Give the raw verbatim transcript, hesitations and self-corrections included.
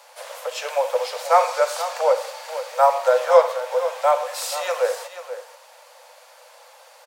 Почему? Потому что сам Господь нам дает, вот нам силы